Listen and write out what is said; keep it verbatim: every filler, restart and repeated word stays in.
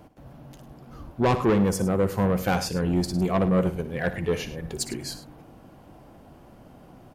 Rock ring is another form of fastener used in the automotive and air conditioning industries.